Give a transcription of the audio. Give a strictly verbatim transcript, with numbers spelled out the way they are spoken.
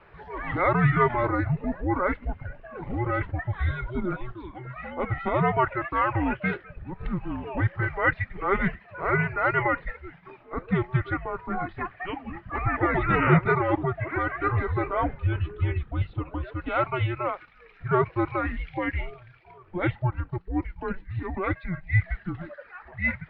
ಯಾರು ಇಲ್ಲಮ್ಮ ರೈತ ಊರು ಹಾಕ್ಬಿಟ್ಟು ಊರು ಹಾಕ್ಬಿಟ್ಟು ಅದು ಸಾಲ ಮಾಡ್ಕೊಂಡು ತಾಂಡು ಅಷ್ಟೇ ವೈಟ್ ಪೇಂಟ್ ಮಾಡಿಸಿದ್ವಿ ನಾವೇ ನಾವೇ ನಾನೇ ಮಾಡಿಸಿದ್ವಿ ಅದಕ್ಕೆ ಅಬ್ಜೆಕ್ಷನ್ ಮಾಡ್ತಾ ಇದ್ದೀವಿ ನಾವು ಕೇಳಿ ಕೇಳಿ ಬೈಸ್ಕೊಂಡು ಬೈಸ್ಕೊಂಡು ಯಾರನ್ನ ಏನೋ ಇರೋಂಥಲ್ಲ ಇದು ಮಾಡಿ ವಾಯ್ಸ್ ಮಾಡಿರ್ತ ಫೋನ್ ಇದು ಮಾಡಿ ಅವ್ರು ಹಾಕ್ಸಿದ್ರು ನೀರು ಬಿದ್ದದೆ ನೀರು